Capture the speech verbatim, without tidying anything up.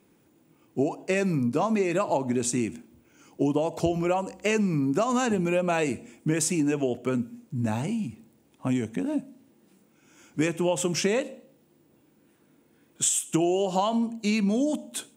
og enda mer aggressiv. Og da kommer han enda nærmere meg med sine våpen. Nei, han gjør ikke det. Vet du hva som skjer? Stå ham imot,